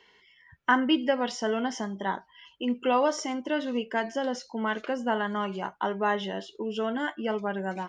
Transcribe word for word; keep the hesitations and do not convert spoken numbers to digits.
Àmbit de Barcelona Central: inclou a centres ubicats a les comarques de l'Anoia, el Bages, Osona i el Berguedà.